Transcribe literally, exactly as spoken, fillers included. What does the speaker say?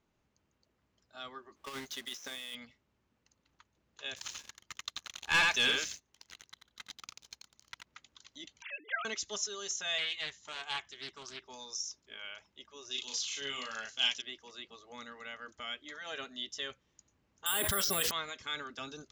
uh, we're going to be saying if active, you can explicitly say if uh, active equals equals uh, equals equals true, or if active equals equals one or whatever, but you really don't need to. I personally find that kind of redundant.